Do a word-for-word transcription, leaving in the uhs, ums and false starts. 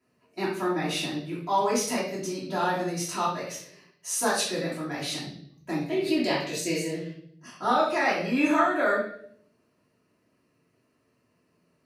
information. You always take the deep dive in these topics. Such good information. Thank you. Thank you, Doctor Susan. Okay, you heard her.